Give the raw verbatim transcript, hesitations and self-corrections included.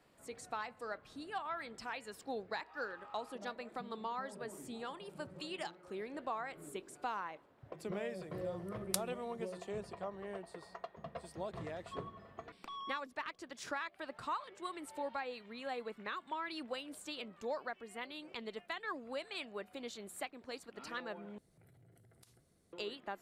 six five for a P R and ties a school record. Also jumping from Lamar's was Sione Fafita, clearing the bar at six five. It's amazing. You know, not everyone gets a chance to come here. It's just, just lucky, actually. Now it's back to the track for the college women's four by eight relay with Mount Marty, Wayne State, and Dordt representing. And the Defender women would finish in second place with a time of eight. That's